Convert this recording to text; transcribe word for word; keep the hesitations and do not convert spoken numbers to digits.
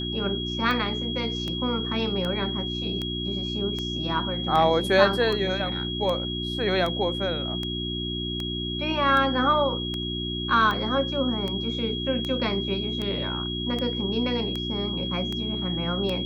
有其他男生在起哄，他也没有让他去就是休息啊，或者啊，我觉得这有点过，是有点过分了。对呀、啊，然后啊，然后就很就是就就感觉就是啊，那个肯定那个女生女孩子就是很没有面